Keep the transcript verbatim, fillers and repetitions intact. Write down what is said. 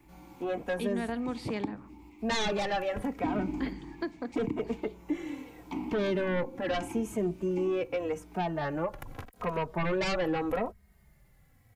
Y entonces... Y no era el murciélago. No, ya lo habían sacado. pero, pero así sentí en la espalda, ¿no? Como por un lado del hombro.